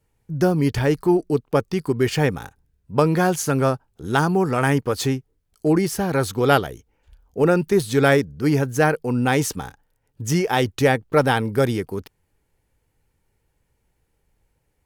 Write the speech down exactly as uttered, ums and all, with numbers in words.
The मिठाईको उत्पत्तिको विषयमा बङ्गालसँग लामो लडाइँपछि ओडिसा रसगोलालाई उनन्तिस जुलाई दुई हजार उन्नाइसमा जिआई ट्याग प्रदान गरिएको थियो।